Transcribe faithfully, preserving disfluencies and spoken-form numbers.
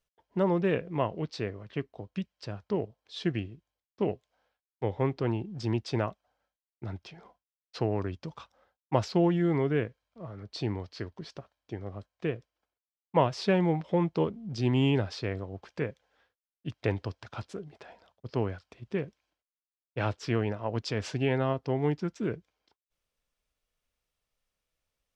なので、まあ、落合は結構ピッチャーと守備と、もう本当に地道な、なんていうの、走塁とか、まあ、そういうので、あの、チームを強くしたっていうのがあって、まあ、試合も本当地味な試合が多くて、いってん取って勝つみたいなことをやっていて、いや、強いな、落合すげえなと思いつつ、